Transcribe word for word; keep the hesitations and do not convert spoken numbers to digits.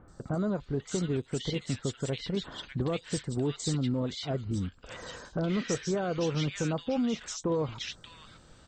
На номер плюс семь девятьсот три семьсот сорок три двадцать восемь ноль один. Ну что ж, я должен еще напомнить, что